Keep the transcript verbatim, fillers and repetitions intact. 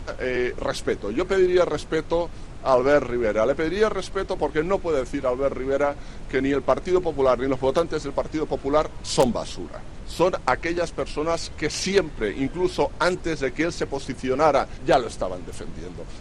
eh, respeto. Yo pediría respeto a Albert Rivera. Le pediría respeto porque no puede decir Albert Rivera que ni el Partido Popular ni los votantes del Partido Popular son basura. Son aquellas personas que siempre, incluso antes de que él se posicionara, ya lo estaban defendiendo.